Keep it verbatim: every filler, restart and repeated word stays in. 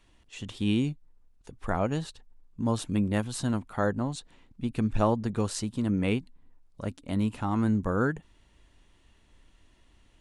Should he, the proudest, most magnificent of cardinals, be compelled to go seeking a mate like any common bird?